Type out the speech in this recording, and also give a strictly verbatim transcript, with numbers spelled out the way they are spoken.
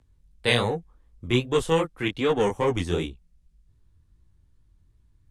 তেওঁ বিগ বছৰ তৃতীয় বৰ্ষৰ বিজয়ী।